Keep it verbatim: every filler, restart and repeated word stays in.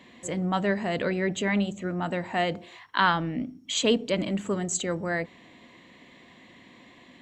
in motherhood or your journey through motherhood um, shaped and influenced your work?